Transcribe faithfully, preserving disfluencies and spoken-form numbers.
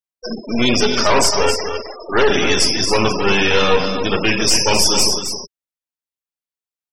means that council really is, is one of the um, you know, biggest sponsors